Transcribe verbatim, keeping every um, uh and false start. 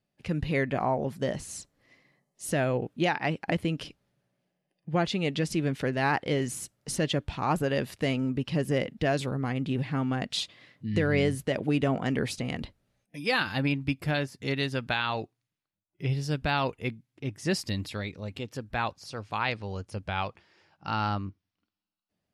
compared to all of this. So yeah, I, I think watching it just even for that is such a positive thing, because it does remind you how much mm-hmm. there is that we don't understand. Yeah, I mean, because it is about it is about e- existence, right? Like, it's about survival. It's about um,